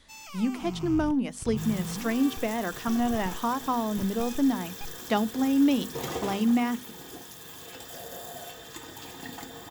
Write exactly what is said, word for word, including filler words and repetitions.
You catch pneumonia sleeping in a strange bed or coming out of that hot hall in the middle of the night. Don't blame me. Blame Matthew.